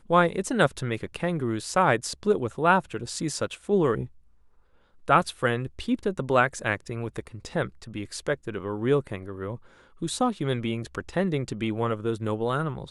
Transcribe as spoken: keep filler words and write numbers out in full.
Why, it's enough to make a kangaroo's side split with laughter to see such foolery. Dot's friend peeped at the blacks acting with the contempt to be expected of a real kangaroo, who saw human beings pretending to be one of those noble animals.